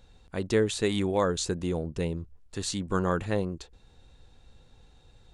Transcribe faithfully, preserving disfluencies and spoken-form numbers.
"I dare say you are," said the old dame, "to see Bernard hanged."